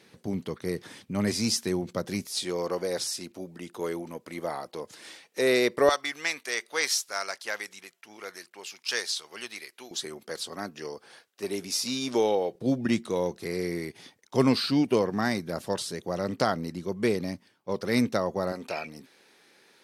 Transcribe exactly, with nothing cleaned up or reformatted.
appunto che non esiste un Patrizio Roversi pubblico e uno privato. E probabilmente è questa la chiave di lettura del tuo successo. Voglio dire, tu sei un personaggio televisivo, pubblico, che è conosciuto ormai da forse quaranta anni, dico bene? O trenta o quaranta anni?